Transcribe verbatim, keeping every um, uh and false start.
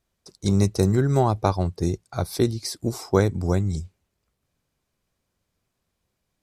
Il n'était nullement apparenté à Félix Houphouët-Boigny.